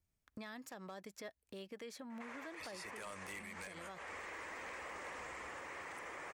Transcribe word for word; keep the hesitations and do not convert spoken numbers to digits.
ഞാൻ സമ്പാദിച്ച ഏകദേശം മുഴുവൻ പൈസ ചെലവാക്കി.